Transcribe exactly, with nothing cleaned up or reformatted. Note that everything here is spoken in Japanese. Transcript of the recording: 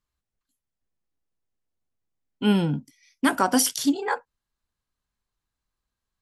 うん。なんか私気になっ